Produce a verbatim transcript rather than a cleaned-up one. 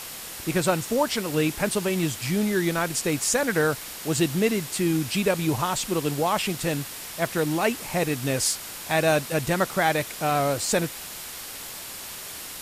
Because unfortunately, Pennsylvania's junior United States Senator was admitted to G W Hospital in Washington after lightheadedness at a, a Democratic uh, Senate